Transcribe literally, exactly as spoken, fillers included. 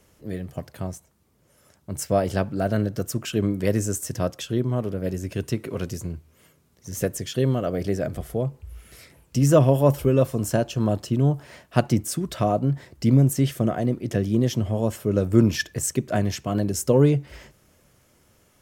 wie den Podcast. Und zwar, ich habe leider nicht dazu geschrieben, wer dieses Zitat geschrieben hat oder wer diese Kritik oder diesen, diese Sätze geschrieben hat, aber ich lese einfach vor. Dieser Horror-Thriller von Sergio Martino hat die Zutaten, die man sich von einem italienischen Horror-Thriller wünscht. Es gibt eine spannende Story,